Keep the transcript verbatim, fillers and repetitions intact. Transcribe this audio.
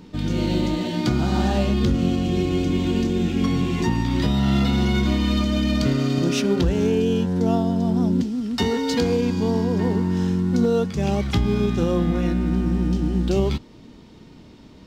Push away from the table, look out through the window.